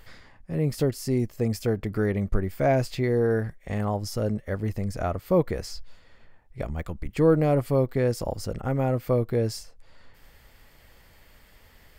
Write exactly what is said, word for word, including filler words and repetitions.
Editing starts to see things start degrading pretty fast here, and all of a sudden everything's out of focus. You got Michael B. Jordan out of focus, all of a sudden I'm out of focus.